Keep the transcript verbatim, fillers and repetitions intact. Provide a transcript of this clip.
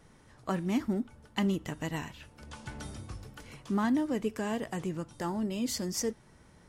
और मैं हूं अनीता बरार। मानव अधिकार अधिवक्ताओं ने संसद